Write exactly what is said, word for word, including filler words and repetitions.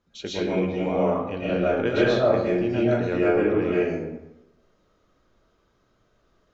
Se continúa en la empresa Argentina Criadores León.